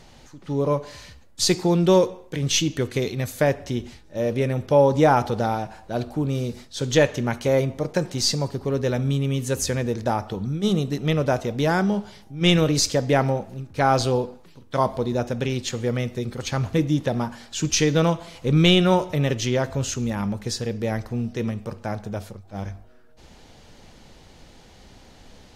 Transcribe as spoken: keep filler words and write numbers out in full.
futuro. Secondo principio che in effetti eh, viene un po' odiato da, da alcuni soggetti, ma che è importantissimo, che è quello della minimizzazione del dato. Meno, meno dati abbiamo, meno rischi abbiamo in caso purtroppo di data breach, ovviamente incrociamo le dita, ma succedono, e meno energia consumiamo, che sarebbe anche un tema importante da affrontare.